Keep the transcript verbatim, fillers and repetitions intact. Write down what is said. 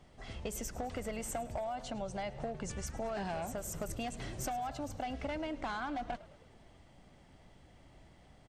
Esses cookies, eles são ótimos, né? Cookies, biscoitos, uhum. essas rosquinhas, são ótimos para incrementar, né? Pra